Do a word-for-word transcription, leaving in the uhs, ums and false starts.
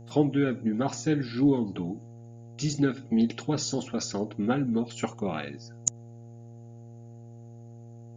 trente-deux avenue Marcel Jouhandeau, dix-neuf mille trois cent soixante Malemort-sur-Corrèze